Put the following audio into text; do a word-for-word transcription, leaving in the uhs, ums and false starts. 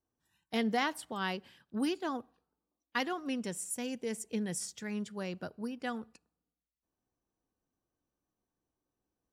And that's why we don't, I don't mean to say this in a strange way, but we don't